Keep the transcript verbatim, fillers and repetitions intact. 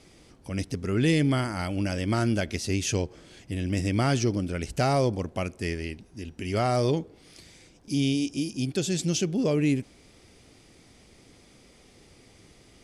con este problema, a una demanda que se hizo en el mes de mayo contra el Estado por parte de, del privado, y, y, y entonces no se pudo abrir.